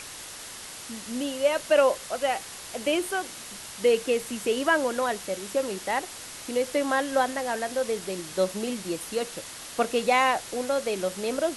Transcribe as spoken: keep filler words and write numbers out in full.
Ni idea, pero, o sea, de eso, de que si se iban o no al servicio militar, si no estoy mal, lo andan hablando desde el dos mil dieciocho, porque ya uno de los miembros